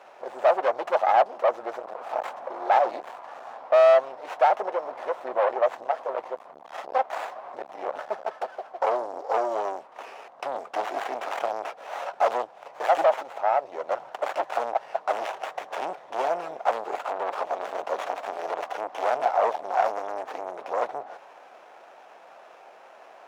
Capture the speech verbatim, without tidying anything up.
Es ist also der Mittwochabend, also wir sind fast live. Ähm, ich starte mit dem Begriff, lieber Olli, was macht der Begriff Schnaps mit dir? Oh, oh, du, das ist interessant. Also, ich habe auf den Fahren hier, ne? Es gibt so ein, also ich trinke gerne, also ich komme drauf an, dass ich in Deutschland gewesen, aber ich trinke gerne auch mal mit Leuten.